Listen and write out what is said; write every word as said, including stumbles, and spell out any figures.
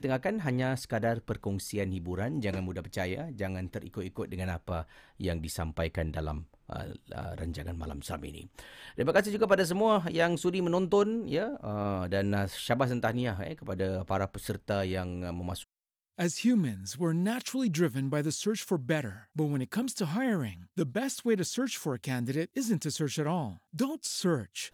Dengarkan hanya sekadar perkongsian hiburan, jangan mudah percaya, jangan terikut-ikut dengan apa yang disampaikan dalam uh, uh, rancangan Malam Seram ini. Terima kasih juga pada semua yang sudi menonton, ya, uh, dan uh, syabas dan tahniah eh, kepada para peserta yang uh, memasuki. As humans, we're naturally driven by the search for better. But when it comes to hiring, the best way to search for a candidate isn't to search at all. Don't search.